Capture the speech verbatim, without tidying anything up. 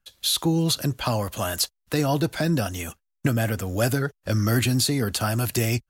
schools, and power plants, they all depend on you. No matter the weather, emergency, or time of day,